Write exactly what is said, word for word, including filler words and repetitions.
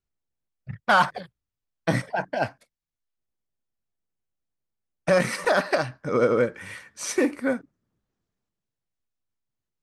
Ouais, ouais. C'est quoi?